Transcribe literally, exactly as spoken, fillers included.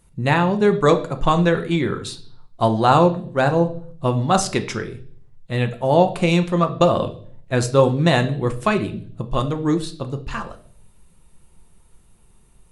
Now there broke upon their ears a loud rattle of musketry, and it all came from above, as though men were fighting upon the roofs of the palace.